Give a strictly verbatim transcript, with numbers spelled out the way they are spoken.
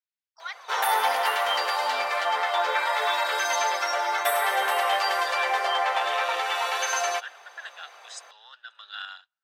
Ano ba talaga ang gusto ng mga